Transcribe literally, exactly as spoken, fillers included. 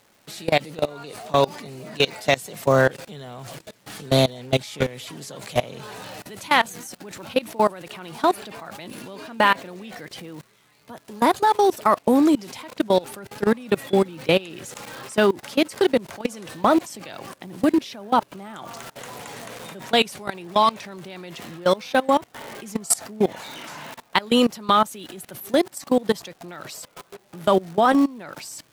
She had to go get poked and get tested for, you know, lead and make sure she was okay. The tests, which were paid for by the county health department, will come back in a week or two. But lead levels are only detectable for thirty to forty days. So kids could have been poisoned months ago, and it wouldn't show up now. The place where any long-term damage will show up is in school. Eileen Tomasi is the Flint School District nurse. The one nurse